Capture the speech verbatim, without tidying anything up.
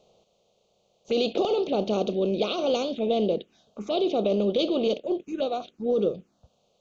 Silikonimplantate wurden jahrelang verwendet, bevor die Verwendung reguliert und überwacht wurde.